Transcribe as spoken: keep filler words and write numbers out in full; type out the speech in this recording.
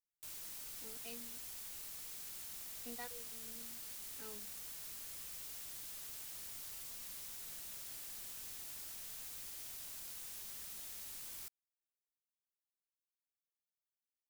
Ờ, em em đang ờ,